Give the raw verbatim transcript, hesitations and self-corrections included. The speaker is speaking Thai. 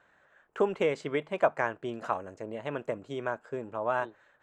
ทุ่มเทชีวิตให้กับการปีนเขาหลังจากเนี้ยให้มันเต็มที่มากขึ้นเพราะว่า